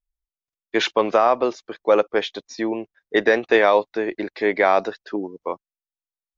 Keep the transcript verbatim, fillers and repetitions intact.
Responsabels per quella prestaziun ei denter auter il cregader Turbo.